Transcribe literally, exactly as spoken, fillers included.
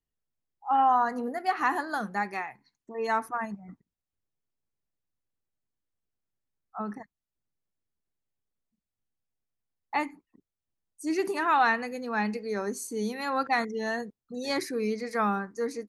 哦，你们那边还很冷，大概，所以要放一点。OK，哎，其实挺好玩的，跟你玩这个游戏，因为我感觉你也属于这种就是